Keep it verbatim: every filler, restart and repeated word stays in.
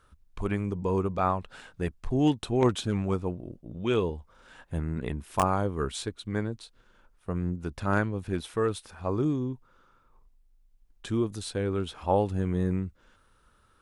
Putting the boat about, they pulled towards him with a will, and in five or six minutes from the time of his first halloo, two of the sailors hauled him in